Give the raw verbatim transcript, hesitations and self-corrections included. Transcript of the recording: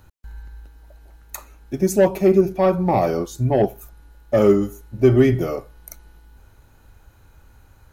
It is located five miles north of DeRidder.